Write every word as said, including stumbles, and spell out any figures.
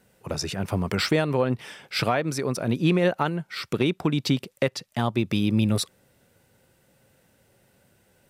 oder sich einfach mal beschweren wollen, schreiben Sie uns eine E-Mail an spreepolitik at r b b